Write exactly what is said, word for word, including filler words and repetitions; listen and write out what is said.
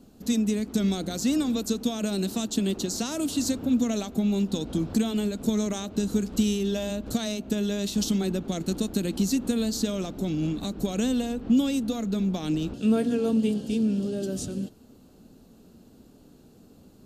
în direct în magazin, învățătoarea ne face necesarul și se cumpără la Common totul. Creioanele colorate, hârtiile, caietele și așa mai departe. Toate rechizitele se iau la Common. Acuarele, noi doar dăm banii. Noi le luăm din timp, nu le lăsăm.